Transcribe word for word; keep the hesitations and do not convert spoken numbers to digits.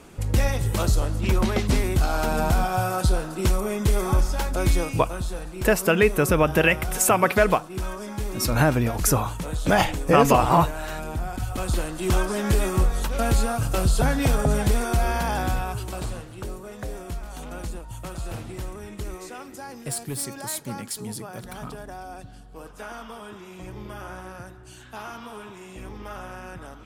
Bara, testade lite och så bara direkt samma kväll bara. En sån här vill jag också ha. Nej, är det så? Bara, exclusive to spinx music dot com.